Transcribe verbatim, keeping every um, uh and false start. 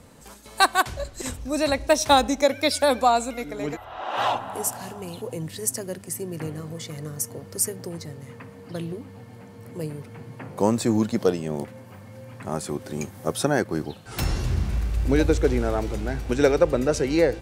मुझे लगता है शादी करके शहबाज निकलेगा। इस घर में वो इंटरेस्ट अगर किसी मिले ना हो शहनाज को, तो सिर्फ दो जन है, बल्लू, मयूर। कौन सी हूर की परी है वो? कहाँ से उतरी? अब सुना है कोई को? मुझे तो इसका जीना आराम करना है। मुझे लगा था बंदा सही है।